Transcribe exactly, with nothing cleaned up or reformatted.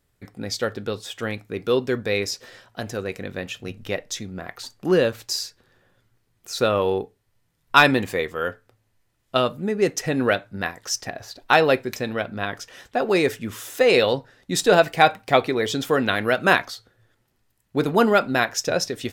and they start to build strength. They build their base until they can eventually get to max lifts. So I'm in favor of maybe a ten rep max test. I like the ten rep max. That way, if you fail, you still have cap- calculations for a nine rep max. With a one rep max test, if you